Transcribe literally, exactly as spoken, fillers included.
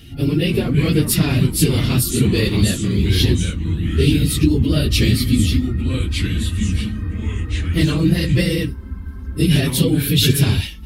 And when they got Brother tied into a hospital bed in that Marine ship, they needed to do a blood transfusion. And on that bed, they had told Fisher tie.